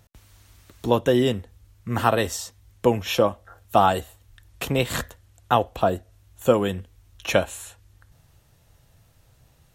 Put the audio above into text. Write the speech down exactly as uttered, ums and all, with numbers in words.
Blodeuyn, Mharis, Bownsio, Faeth, Cnicht, Alpau, Thywyn, Chuff.